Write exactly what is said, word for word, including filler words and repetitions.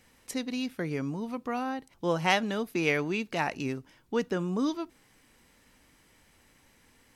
activity for your move abroad? Well, have no fear. We've got you with the Move Abroad